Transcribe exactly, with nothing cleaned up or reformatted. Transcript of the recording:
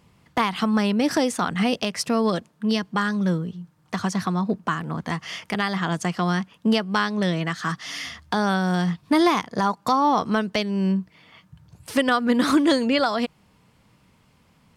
แต่ทำไมไม่เคยสอนให้ extrovert เงียบบ้างเลยแต่เขาใช้คำว่าหุบปากเนอะแต่ก็นั่นแหละค่ะเราใช้คำว่าเงียบบ้างเลยนะคะเอ่อนั่นแหละแล้วก็มันเป็น phenomenon นึงที่เรา